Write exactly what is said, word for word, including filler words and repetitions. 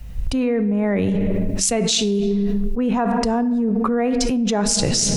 "Dear Mary," said she, "we have done you great injustice.